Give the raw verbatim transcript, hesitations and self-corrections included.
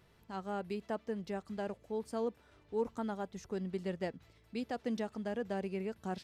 Ага Бейтаптын жакындары кол салып, ооруканага түшкөнүн билдирди. Бейтаптын жакындары дарыгерге каршы